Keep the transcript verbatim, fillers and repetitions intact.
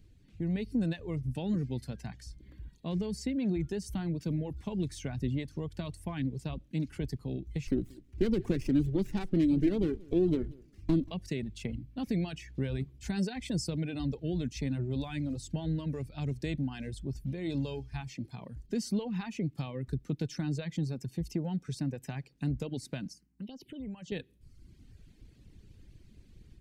you're making the network vulnerable to attacks. Although seemingly this time with a more public strategy, it worked out fine without any critical issues. The other question is what's happening on the other older, unupdated chain? Nothing much, really. Transactions submitted on the older chain are relying on a small number of out-of-date miners with very low hashing power. This low hashing power could put the transactions at a fifty-one percent attack and double spends. And that's pretty much it.